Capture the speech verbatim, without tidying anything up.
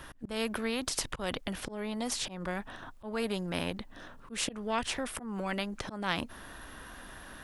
They agreed to put in Florina's chamber a waiting maid, who should watch her from morning till night.